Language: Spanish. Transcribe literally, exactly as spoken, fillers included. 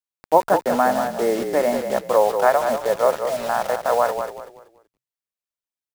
Pocas semanas de diferencia provocaron el terror en la retaguardia.